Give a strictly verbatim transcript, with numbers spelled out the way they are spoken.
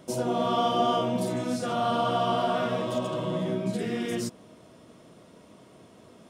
Sanctus